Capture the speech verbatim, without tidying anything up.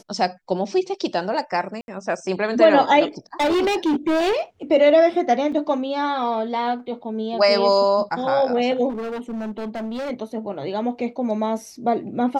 O sea, ¿cómo fuiste quitando la carne? O sea, simplemente Bueno, lo, lo ahí, quitaste. ahí me quité, pero era vegetariana, entonces comía oh, lácteos, comía queso, Huevo, todo, ajá, o sea. huevos, huevos un montón también, entonces bueno, digamos que es como más, val- más